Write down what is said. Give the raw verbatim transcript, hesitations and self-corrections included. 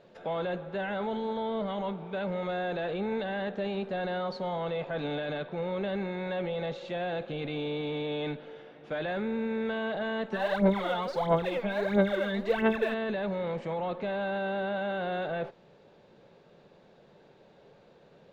قالت دعوا الله ربهما لئن آتيتنا صالحا لنكونن من الشاكرين فلما آتاهما صالحا جعلا له شركاء